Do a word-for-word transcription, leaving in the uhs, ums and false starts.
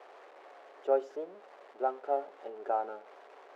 Joycelyn, Blanca and Garner.